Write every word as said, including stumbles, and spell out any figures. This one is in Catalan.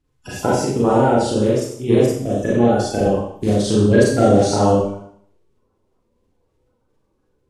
Està situada al sud-est i est del terme d'Escaró i al sud-oest del de Saó.